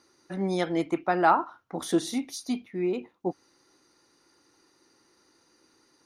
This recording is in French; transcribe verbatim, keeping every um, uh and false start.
L'avenir n'était pas là pour se substituer au